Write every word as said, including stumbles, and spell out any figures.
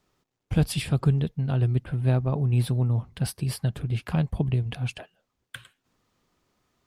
Plötzlich verkündeten alle Mitbewerber unisono, dass dies natürlich kein Problem darstelle.